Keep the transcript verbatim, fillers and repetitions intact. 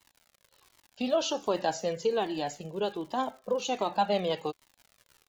Filosofo eta zientzialariaz inguratuta, Prusiako Akademiako